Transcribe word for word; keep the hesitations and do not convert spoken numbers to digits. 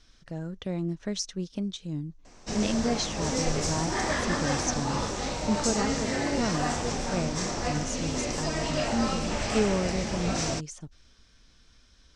ago, during the first week in June, an English traveler arrived at Silverstone and put out with the corner, where, in the Swiss Island of Hungary, he ordered an early supper.